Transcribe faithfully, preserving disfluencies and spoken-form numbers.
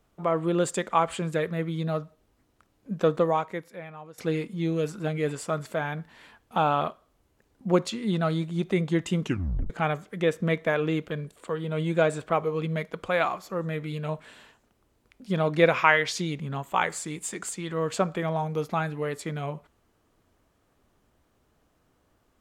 about realistic options that maybe, you know, the the Rockets and obviously you as Zengi as a Suns fan, uh, what you, you know you, you think your team can kind of I guess make that leap and for you know you guys is probably make the playoffs or maybe you know you know get a higher seed, you know five seed, six seed or something along those lines where it's you know